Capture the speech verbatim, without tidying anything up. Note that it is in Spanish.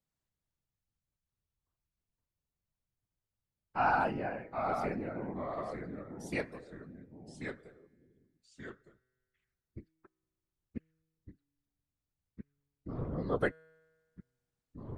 Ay, ay, lo siento, lo siento. Siete. Siete. Siete. No, no te